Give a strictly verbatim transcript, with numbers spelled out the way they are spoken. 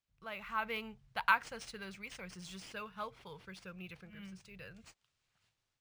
like having the access to those resources is just so helpful for so many different groups mm. of students.